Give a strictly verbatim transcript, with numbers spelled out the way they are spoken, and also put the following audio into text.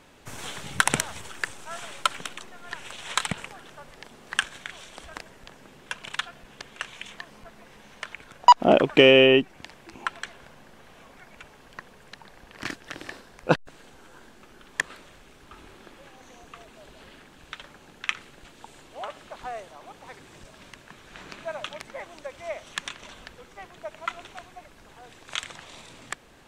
はい、オッケー。